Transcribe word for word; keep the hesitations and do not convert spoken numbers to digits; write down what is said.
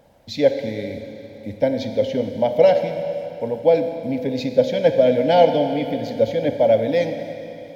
Decías que, que están en situación más frágil, por lo cual mis felicitaciones para Leonardo, mis felicitaciones para Belén,